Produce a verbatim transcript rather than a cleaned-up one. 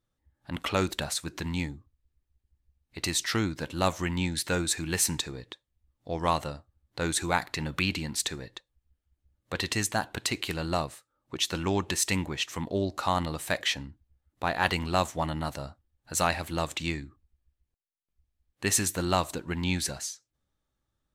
and clothed us with the new. It is true that love renews those who listen to it, or rather, those who act in obedience to it. But it is that particular love which the Lord distinguished from all carnal affection, by adding love one another, as I have loved you. This is the love that renews us.